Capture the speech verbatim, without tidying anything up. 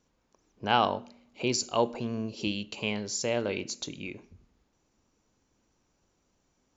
Now he's hoping he can sell it to you.